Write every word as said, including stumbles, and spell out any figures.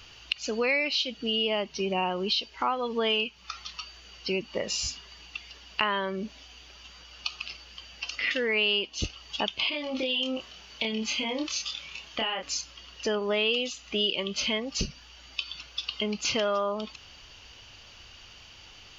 So where should we uh, do that? We should probably do this. Um, create a pending intent that delays the intent until